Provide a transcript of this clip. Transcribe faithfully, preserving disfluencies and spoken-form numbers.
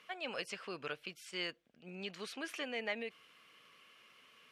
этих выборов? Ведь недвусмысленные намеки.